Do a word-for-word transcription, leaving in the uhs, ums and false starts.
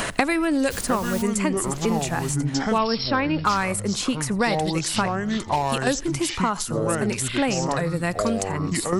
Everyone looked on with intensest interest, while with shining eyes and cheeks red with excitement, he opened his parcels and exclaimed over their contents.